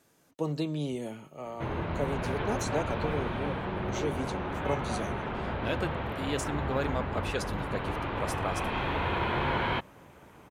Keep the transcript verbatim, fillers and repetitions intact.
пандемии ковид девятнадцать, да, которую мы уже видим в промдизайне. Но это если мы говорим об общественных каких-то пространствах.